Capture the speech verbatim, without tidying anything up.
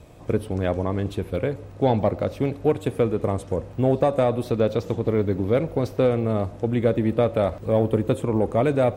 prețul unui abonament C F R, cu embarcațiuni, orice fel de transport. Noutatea adusă de această hotărâre de guvern constă în obligativitatea autorităților locale de a